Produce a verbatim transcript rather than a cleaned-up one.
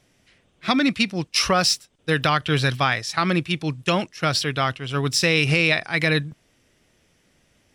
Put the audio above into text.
how many people trust their doctor's advice? How many people don't trust their doctors or would say, hey, I, I got to